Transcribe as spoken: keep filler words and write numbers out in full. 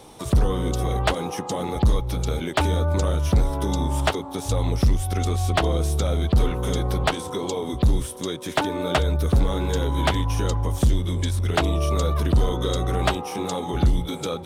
Строю твои панчи панакоты далеки от мрачных туз. Кто-то самый шустрый за собой оставит только этот безголовый куст. В этих кинолентах мания величия повсюду, безграничная тревога, ограничена валюда. Да,